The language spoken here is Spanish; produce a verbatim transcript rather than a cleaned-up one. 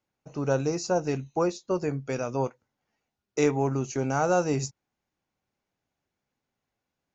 naturaleza del puesto de emperador, evolucionada desde